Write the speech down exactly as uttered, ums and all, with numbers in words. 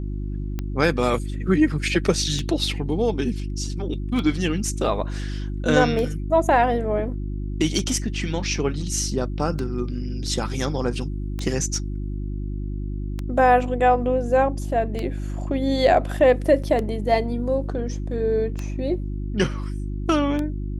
Ouais, bah, oui, je sais pas si j'y pense sur le moment, mais effectivement, on peut devenir une star. Non, mais Hem souvent ça arrive, ouais. et et qu'est-ce que tu manges sur l'île s'il y a pas de, mmh, s'il y a rien dans l'avion qui reste? Bah, je regarde aux arbres s'il y a des fruits, après peut-être qu'il y a des animaux que je peux tuer. Ah ouais?